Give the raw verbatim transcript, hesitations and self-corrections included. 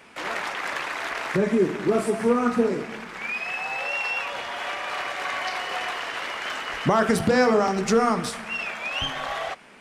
Thank you. Russell Ferrante. Marcus Baylor on the drums.